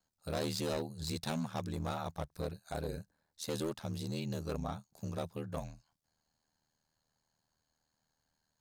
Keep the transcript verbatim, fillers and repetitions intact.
रायजोआव जिथाम हाब्लिमा आफादफोर आरो सेजौ थामजिनै नोगोरमा खुंग्राफोर दं।